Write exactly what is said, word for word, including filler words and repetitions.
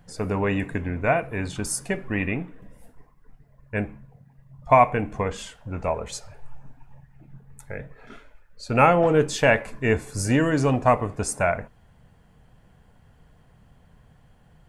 So the way you could do that is just skip reading and pop and push the dollar sign. Okay. So now I want to check if zero is on top of the stack.